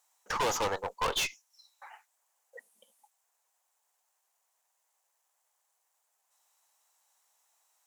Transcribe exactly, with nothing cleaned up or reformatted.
特色的那种歌曲。